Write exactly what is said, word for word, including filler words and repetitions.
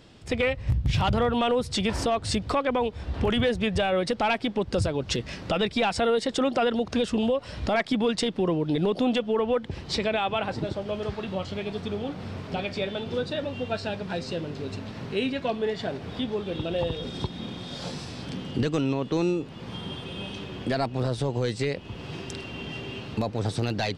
থেকে সাধারণ মানুষ, চিকিৎসক, শিক্ষক এবং পরিবেশবিদ যারা রয়েছে তারা কি প্রত্যাশা করছে, তাদের কি আশা রয়েছে, চলুন তাদের মুখ থেকে শুনবো তারা কি বলছে এই পৌরবোর্ড নিয়ে। নতুন যে পৌরবোর্ড সেখানে আবার হাসিনা সংগ্রামের ওপরই ভরসা রেখেছে তৃণমূল, তাকে চেয়ারম্যান করেছে এবং প্রকাশ সাহাকে ভাইস চেয়ারম্যান করেছে। এই যে কম্বিনেশন কি বলবেন? মানে দেখুন, নতুন যারা প্রশাসক হয়েছে বা প্রশাসনের দায়িত্ব